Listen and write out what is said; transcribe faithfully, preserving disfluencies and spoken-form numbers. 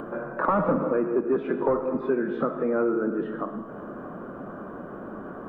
contemplate the district court considered something other than just common.